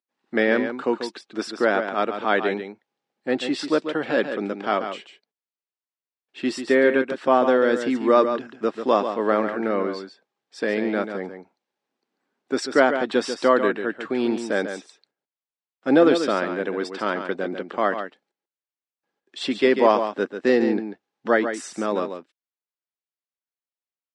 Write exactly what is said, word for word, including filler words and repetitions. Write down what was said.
Ma'am coaxed the scrap out of hiding, and she slipped her head from the pouch. She stared at the father as he rubbed the fluff around her nose, saying nothing. The scrap had just started her tween sense, another sign that it was time for them to part. She gave off the thin, bright smell of